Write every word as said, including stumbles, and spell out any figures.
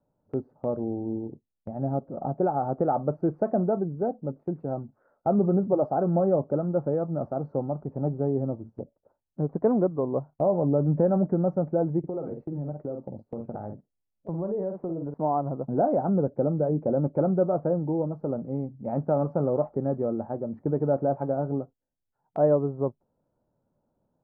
تسهر و يعني هت... هتلعب هتلعب بس السكن ده بالذات ما تشيلش هم. اما بالنسبه لاسعار الميه والكلام ده، فهي يا ابني اسعار السوبر ماركت هناك زي هنا بالظبط. أنا بتتكلم جد والله. اه والله، ده انت هنا ممكن مثلا تلاقي الفي كولا ب عشرين، هناك تلاقيها ب خمستاشر عادي. امال ايه اصلا اللي بنسمعه عنها ده؟ لا يا عم، ده الكلام ده اي كلام. الكلام ده بقى فاهم جوه مثلا ايه، يعني انت مثلا لو رحت نادي ولا حاجه، مش كده كده هتلاقي الحاجه اغلى. ايوه بالظبط.